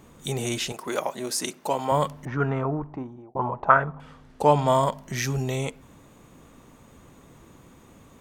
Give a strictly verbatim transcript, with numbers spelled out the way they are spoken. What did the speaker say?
in Haitian Creole. You say, comment journée ou te? One more time. Comment journée